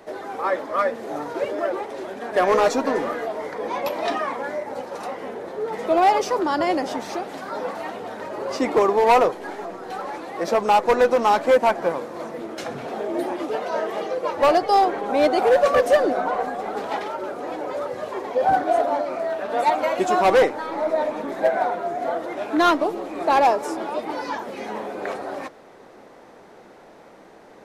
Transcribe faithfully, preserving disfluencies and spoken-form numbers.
কেমন আছো তুমি? তোমার এসব মানায় না শিষ্য। কি করবো বলো, এসব না করলে তো না খেয়ে থাকতে হবে। বলো তো, মেয়ে দেখে দিতে পারছেন না? কিছু খাবে? না গো, তারা আছে।